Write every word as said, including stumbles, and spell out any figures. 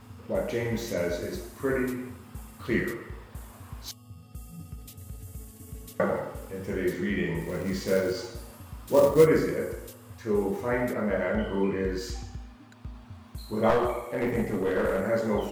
what James says is pretty clear. In today's reading, when he says, what good is it to find a man who is without anything to wear and has no